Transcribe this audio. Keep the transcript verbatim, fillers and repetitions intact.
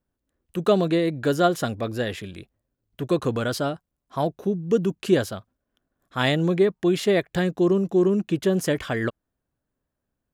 तुका मगे एक गजाल सांगपाक जाय आशिल्ली. तुका खबर आसा, हांव खूब्ब दुख्खी आसां. हायेन मगे पयशे एकठांय करून करून किचन सॅट हाडलो